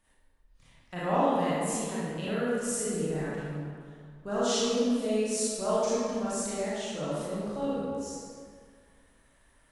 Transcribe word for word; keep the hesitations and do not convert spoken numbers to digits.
At all events, he had an air of the city about him, well-shaven face, well-trimmed mustache, well-fitting clothes.